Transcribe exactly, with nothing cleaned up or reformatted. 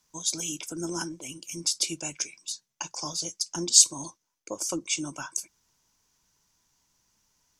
Doors lead from the landing into two bedrooms, a closet and a small but functional bathroom.